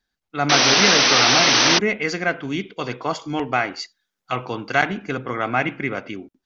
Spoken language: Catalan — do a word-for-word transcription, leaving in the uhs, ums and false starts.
La majoria del programari lliure és gratuït o de cost molt baix, al contrari que el programari privatiu.